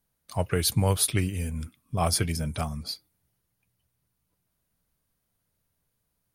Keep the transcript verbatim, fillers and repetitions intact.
operates mostly in large cities and towns.